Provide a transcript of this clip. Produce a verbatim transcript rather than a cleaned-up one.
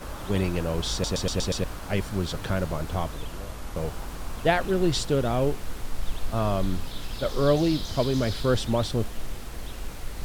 winning in oh six. I was kind of on top of it. So that really stood out. Um, the early, probably my first muscle